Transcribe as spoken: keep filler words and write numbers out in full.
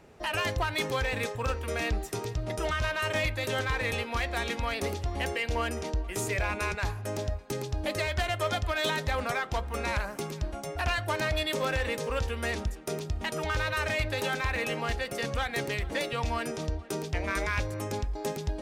Era kwa ni bore recruitment. Itungana na rate jona reli moita limoini. Epengon isiranana. Eja ibere bobe pone la ja unora kopuna. Era kwa na ngini bore recruitment. Etungana na rate jona reli moita chetwa ne be te jongon. Engangat.